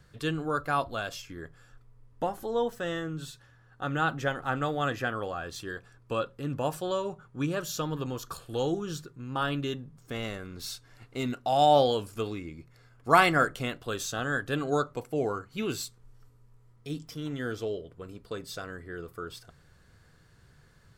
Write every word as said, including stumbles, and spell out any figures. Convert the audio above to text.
It didn't work out last year. Buffalo fans, I'm not gener- I don't want to generalize here, but in Buffalo, we have some of the most closed-minded fans in all of the league. Reinhart can't play center. It didn't work before. He was eighteen years old when he played center here the first time.